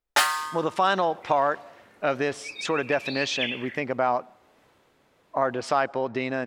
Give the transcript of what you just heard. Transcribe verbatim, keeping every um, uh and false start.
Well, the final part of this sort of definition, we think about our disciple, Dina,